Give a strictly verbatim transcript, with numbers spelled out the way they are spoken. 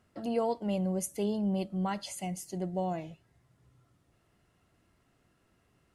What the old man was saying made much sense to the boy.